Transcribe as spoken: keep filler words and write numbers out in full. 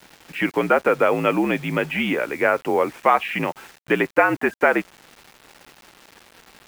circondata da un alone di magia legato al fascino delle tante stare